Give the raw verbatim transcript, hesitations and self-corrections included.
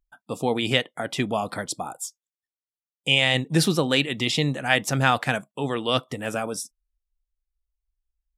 before we hit our two wildcard spots. And this was a late addition that I had somehow kind of overlooked. And as I was